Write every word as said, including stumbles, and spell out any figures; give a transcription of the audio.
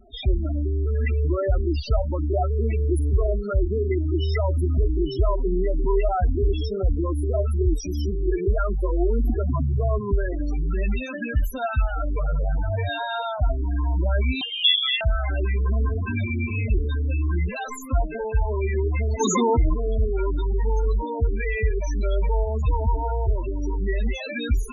Твоя душа подготовит бессонная еле дышал, теперь бежал, и мне была обещана глаза, чуть-чуть бриллианта, улыбка фасонная. Мне медлится подаря мои любви, я с тобою буду, буду, буду, вечно буду. Мне медлится